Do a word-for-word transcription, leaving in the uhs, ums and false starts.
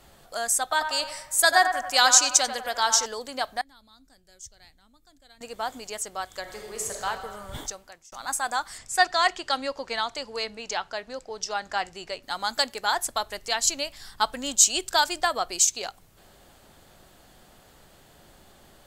सपा के सदर प्रत्याशी चंद्र प्रकाश लोधी ने अपना नामांकन दर्ज कराया। नामांकन कराने के बाद मीडिया से बात करते हुए सरकार पर उन्होंने जमकर निशाना साधा। सरकार की कमियों को गिनाते हुए मीडिया कर्मियों को जानकारी दी गई। नामांकन के बाद सपा प्रत्याशी ने अपनी जीत का भी दावा पेश किया।